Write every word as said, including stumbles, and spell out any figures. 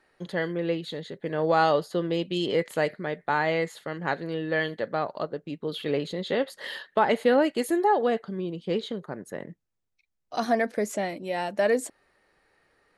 term relationship in a while. So maybe it's like my bias from having learned about other people's relationships. But I feel like, isn't that where communication comes in? A hundred percent. Yeah, that is